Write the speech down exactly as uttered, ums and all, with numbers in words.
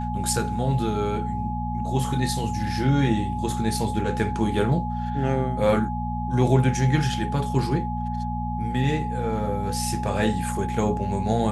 Donc ça demande euh, une, une grosse connaissance du jeu et une grosse connaissance de la tempo également. Ouais, ouais. Euh, le rôle de jungle, je l'ai pas trop joué, mais euh, c'est pareil, il faut être là au bon moment.